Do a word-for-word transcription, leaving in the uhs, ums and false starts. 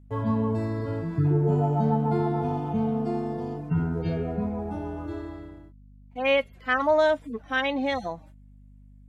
Hey, it's Pamela from Pine Hill.